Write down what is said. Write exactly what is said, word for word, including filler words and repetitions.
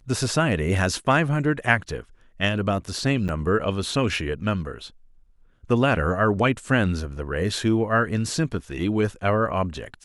The Society has five hundred active and about the same number of associate members. The latter are white friends of the race who are in sympathy with our objects.